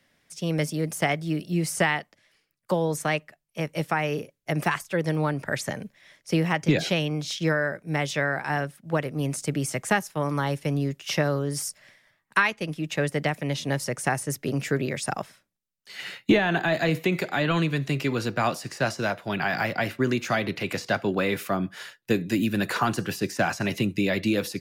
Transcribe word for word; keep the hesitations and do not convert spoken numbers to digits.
team, as you had said, you you set goals like if, if I am faster than one person. So you had to yeah. change your measure of what it means to be successful in life. And you chose, I think you chose the definition of success as being true to yourself. Yeah. And I, I think, I don't even think it was about success at that point. I, I, I really tried to take a step away from the, the even the concept of success. And I think the idea of success